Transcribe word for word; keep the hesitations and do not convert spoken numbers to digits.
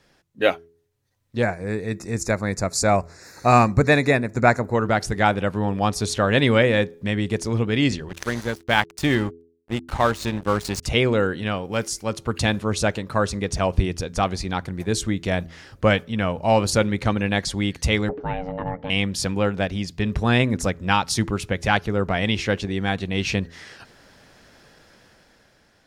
Yeah. Yeah, it, it's definitely a tough sell. Um, but then again, if the backup quarterback's the guy that everyone wants to start anyway, it, maybe it gets a little bit easier, which brings us back to the Carson versus Taylor. You know, let's let's pretend for a second Carson gets healthy. It's it's obviously not going to be this weekend, but you know, all of a sudden we come into next week, Taylor plays another game similar that he's been playing. It's like not super spectacular by any stretch of the imagination.